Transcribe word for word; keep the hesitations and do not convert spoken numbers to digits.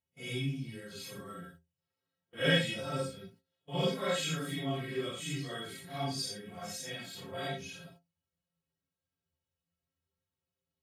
eighty years for murder. Reggie, the husband, wasn't quite sure if he wanted to give up cheeseburgers for commissary to buy stamps to write and shut.